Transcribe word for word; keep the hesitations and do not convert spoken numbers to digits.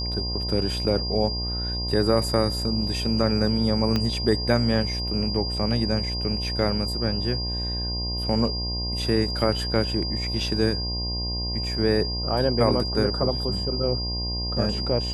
yaptığı kurtarışlar, o ceza sahasının dışından Lamine Yamal'ın hiç beklenmeyen şutunu, doksana giden şutunu çıkarması bence. Sonra şey karşı karşıya üç kişi de üç ve Aynen benim kaldıkları aklımda kalan pozisyon. pozisyonda karşı Yani karşı